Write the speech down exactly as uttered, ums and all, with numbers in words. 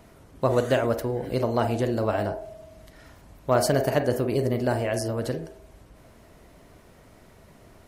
وهو الدعوة إلى الله جل وعلا. وسنتحدث بإذن الله عز وجل